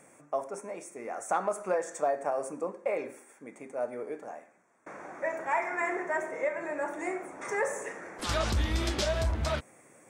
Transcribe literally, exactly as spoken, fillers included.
Auf das nächste Jahr, Summer Splash zweitausendelf mit Hitradio Ö drei. Ö drei gemeldet, dass die Evelyn aus Linz. Tschüss!